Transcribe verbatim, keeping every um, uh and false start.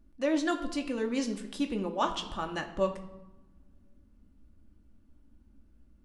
There is no particular reason for keeping a watch upon that book.